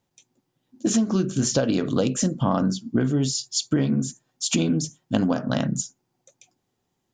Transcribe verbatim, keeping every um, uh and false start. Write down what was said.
This includes the study of lakes and ponds, rivers, springs, streams, and wetlands.